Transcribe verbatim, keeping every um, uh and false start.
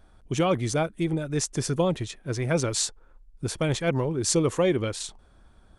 which argues that, even at this disadvantage, as he has us, the Spanish admiral is still afraid of us.